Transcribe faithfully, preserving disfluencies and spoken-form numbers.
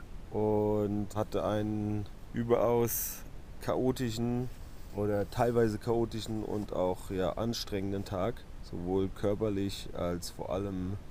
und hatte einen überaus chaotischen oder teilweise chaotischen und auch ja, anstrengenden Tag, sowohl körperlich als vor allem